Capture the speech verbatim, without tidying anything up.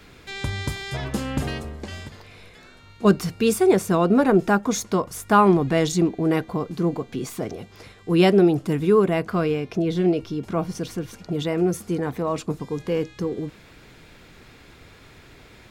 Od pisanja se odmaram tako što stalno bežim u neko drugo pisanje. U jednom intervjuu rekao je književnik i profesor srpske književnosti na Filološkom fakultetu u